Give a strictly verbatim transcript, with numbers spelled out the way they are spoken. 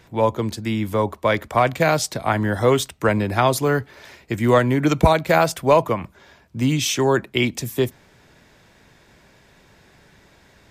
Welcome to the Evoke Bike Podcast. I'm your host, Brendan Hausler. If you are new to the podcast, welcome. These short eight to fifteen